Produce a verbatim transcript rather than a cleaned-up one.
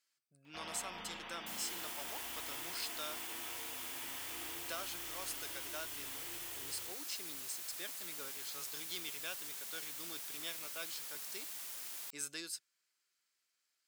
Но на самом деле, да, мне сильно помог, потому что даже просто когда ты ну, не с коучами, не с экспертами говоришь, а с другими ребятами, которые думают примерно так же, как ты, и задаются